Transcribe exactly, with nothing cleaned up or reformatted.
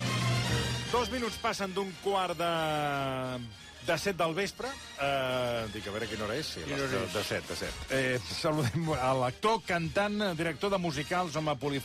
Dos minuts passen d'un quart de... de set del vespre. Uh, dic, a veure quina hora és. Sí, de set, de set. Eh, saludem a l'actor, cantant, director de musicals, home polifònic,